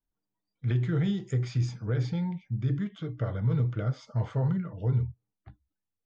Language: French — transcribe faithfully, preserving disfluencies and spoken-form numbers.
L'écurie Exis Racing débute par la monoplace en Formule Renault.